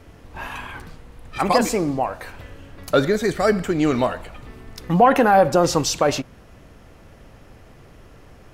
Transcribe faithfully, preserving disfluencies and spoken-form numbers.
I'm probably, guessing Mark. I was gonna say it's probably between you and Mark. Mark and I have done some spicy